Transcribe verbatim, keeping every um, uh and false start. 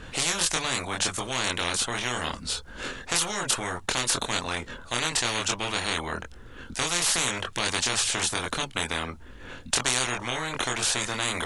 He used the language of the Wyandots or Hurons. His words were, consequently, unintelligible to Hayward, though they seemed, by the gestures that accompanied them, to be uttered more in courtesy than anger.